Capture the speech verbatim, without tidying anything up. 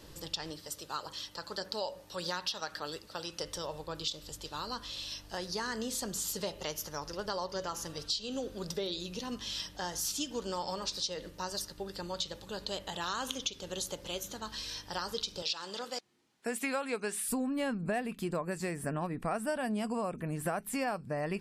značajnijih festivala. Tako da to pojačava kvalitet ovogodišnjeg festivala. Ja nisam sve predstave odgledala, odgledala sam većinu, u dve igram. Sigurno ono što će pazarska publika moći da pogleda, to je različite vrste predstava, različite žanrove. Festival je bez sumnje veliki događaj za Novi Pazar, a njegova organizacija velika